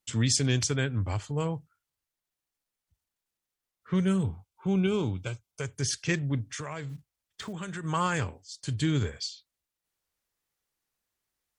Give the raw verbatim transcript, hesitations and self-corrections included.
recent incident in Buffalo? Who knew? Who knew that, that this kid would drive two hundred miles to do this?